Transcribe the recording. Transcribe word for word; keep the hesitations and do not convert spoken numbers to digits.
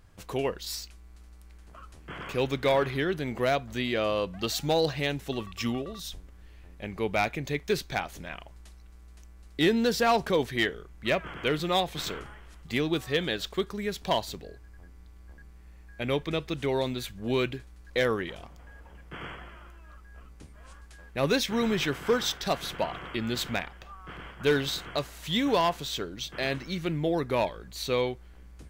Of course. Kill the guard here, then grab the, uh, the small handful of jewels, and go back and take this path now. In this alcove here, yep, there's an officer. Deal with him as quickly as possible. And open up the door on this wood area. Now this room is your first tough spot in this map. There's a few officers and even more guards, so